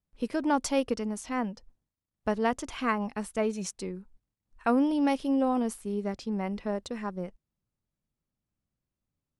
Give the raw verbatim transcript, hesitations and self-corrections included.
He could not take it in his hand, but let it hang as daisies do, only making Lorna see that he meant her to have it.